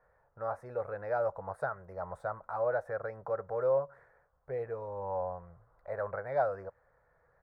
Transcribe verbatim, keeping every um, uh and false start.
no así los renegados como Sam, digamos. Sam ahora se reincorporó, pero era un renegado, digamos.